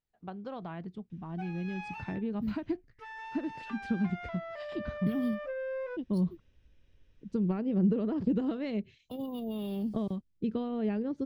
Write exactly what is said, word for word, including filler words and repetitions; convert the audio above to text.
만들어 놔야 돼 조금 많이. 왜냐면 지금 갈비가 팔백 팔백 그램 들어가니까. 어, 좀 많이 만들어 놔. 그 다음에 어, 어 이거 양념 소스